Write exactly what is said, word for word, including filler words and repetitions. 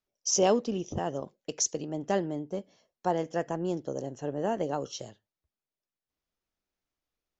Se ha utilizado experimentalmente para el tratamiento de la enfermedad de Gaucher.